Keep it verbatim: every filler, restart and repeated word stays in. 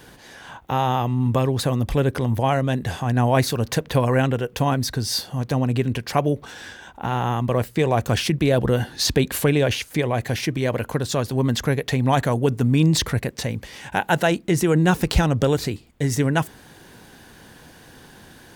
um, but also in the political environment. I know I sort of tiptoe around it at times because I don't want to get into trouble. Um, but I feel like I should be able to speak freely. I feel like I should be able to criticise the women's cricket team like I would the men's cricket team. Uh, are they? Is there enough accountability? Is there enough?